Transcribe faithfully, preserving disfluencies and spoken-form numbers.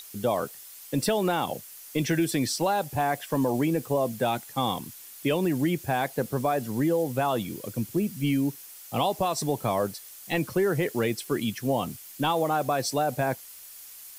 dark. Until now, introducing slab packs from arena club dot com, the only repack that provides real value, a complete view on all possible cards, and clear hit rates for each one. Now when I buy slab pack,